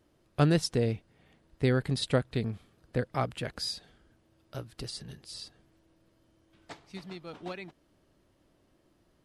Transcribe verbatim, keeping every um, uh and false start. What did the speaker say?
On this day, they were constructing their objects of dissonance. Excuse me, but what in...